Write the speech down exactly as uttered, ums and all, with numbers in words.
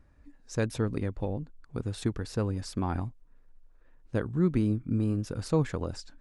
said Sir Leopold, with a supercilious smile, that Ruby means a socialist,